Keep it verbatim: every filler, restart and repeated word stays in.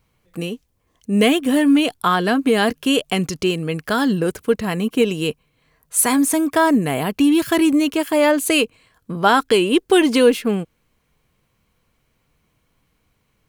اپنے نئے گھر میں اعلی معیار کے انٹرٹینمنٹ کا لطف اٹھانے کے لیے سیمسنگ کا نیا ٹی وی خریدنے کے خیال سے واقعی پرجوش ہوں۔